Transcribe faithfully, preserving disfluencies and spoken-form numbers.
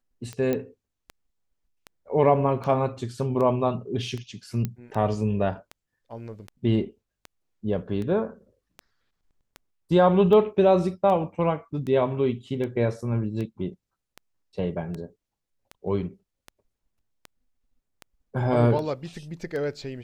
işte oramdan kanat çıksın, buramdan ışık çıksın Hmm, tarzında anladım. bir yapıydı. Diablo dört birazcık daha oturaklı, Diablo iki ile kıyaslanabilecek bir şey bence. Oyun. Abi Ee, valla bir tık bir tık evet şeymiş.